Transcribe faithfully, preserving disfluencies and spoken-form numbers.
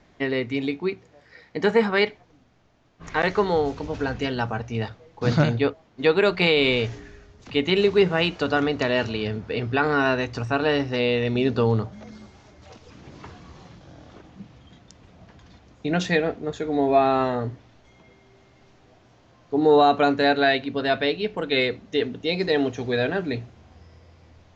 el de Team Liquid. Entonces, a ver, a ver cómo, cómo plantean la partida. Cuenten, yo, yo creo que, que Team Liquid va a ir totalmente al early, en, en plan a destrozarle desde el minuto uno. Y no sé, no, no sé cómo va cómo va a plantear el equipo de A P X, porque tiene que tener mucho cuidado en early.